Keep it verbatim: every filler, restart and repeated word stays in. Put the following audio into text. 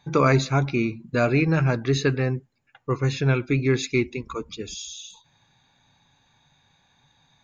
To ice hockey, the arena had resident professional figure skating coaches.